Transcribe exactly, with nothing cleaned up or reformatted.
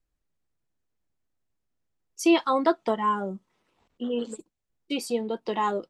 Sí, a un doctorado. Y sí, sí, un doctorado.